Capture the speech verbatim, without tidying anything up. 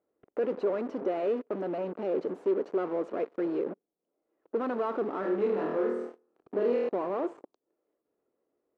Go to Join Today from the main page and see which level is right for you. We want to welcome our new members, Lydia Quarles,